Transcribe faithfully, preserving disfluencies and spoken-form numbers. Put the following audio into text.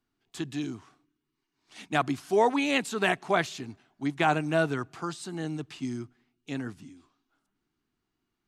to do? Now, before we answer that question, we've got another person in the pew interview.